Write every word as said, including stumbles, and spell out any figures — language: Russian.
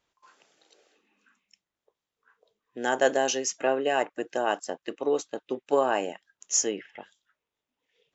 Надо даже исправлять пытаться. Ты просто тупая цифра.